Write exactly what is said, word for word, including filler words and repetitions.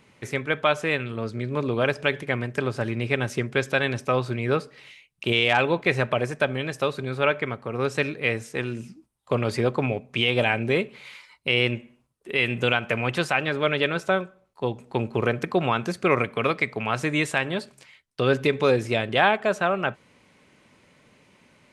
que siempre pase en los mismos lugares, prácticamente los alienígenas siempre están en Estados Unidos, que algo que se aparece también en Estados Unidos, ahora que me acuerdo, es el, es el conocido como pie grande. En, en- durante muchos años, bueno, ya no es tan co- concurrente como antes, pero recuerdo que como hace diez años, todo el tiempo decían, ya cazaron a